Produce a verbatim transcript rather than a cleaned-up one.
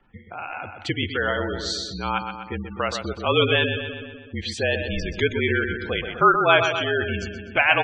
Uh, to be fair, I was not impressed with, other than we've said he's a good leader. He played hurt last year. He's battled